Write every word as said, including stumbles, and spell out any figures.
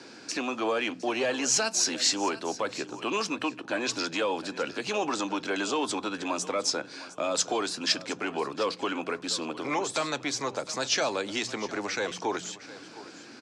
Если мы говорим о реализации всего этого пакета, то нужно тут, конечно же, дьявол в деталях. Каким образом будет реализовываться вот эта демонстрация э, скорости на щитке приборов? Да, в школе мы прописываем это. Ну, там написано так. Сначала, если мы превышаем скорость